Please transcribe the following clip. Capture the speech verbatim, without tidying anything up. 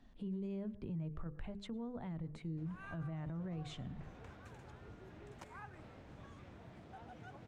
He lived in a perpetual attitude of adoration.